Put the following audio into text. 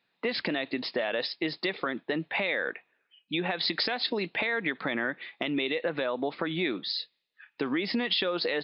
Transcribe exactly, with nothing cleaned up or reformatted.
Disconnected status is different than paired. You have successfully paired your printer and made it available for use. The reason it shows as